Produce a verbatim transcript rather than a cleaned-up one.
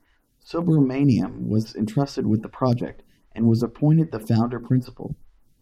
Subramaniam was entrusted with the project and was appointed the founder principal.